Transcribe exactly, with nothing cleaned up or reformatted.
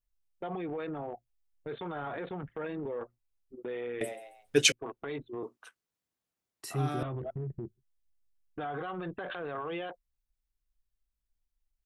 Está muy bueno. Es una, es un framework de De hecho, por Facebook. Sí, Ah, claro, por Facebook. la gran ventaja de React